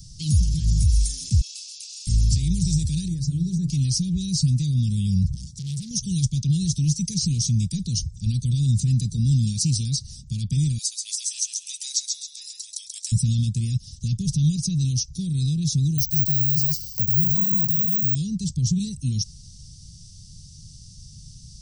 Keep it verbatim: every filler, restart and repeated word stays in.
Seguimos desde Canarias. Saludos de quien les habla, Santiago Morollón. Comenzamos con las patronales turísticas y los sindicatos. Han acordado un frente común en las islas para pedir a las administraciones públicas con competencia en la materia la puesta en marcha de los corredores seguros con Canarias que permiten recuperar lo antes posible los